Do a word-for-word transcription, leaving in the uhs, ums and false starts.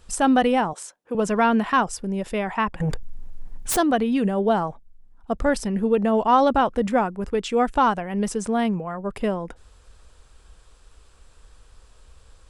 Somebody else who was around the house when the affair happened. Somebody you know well. A person who would know all about the drug with which your father and Missus Langmore were killed."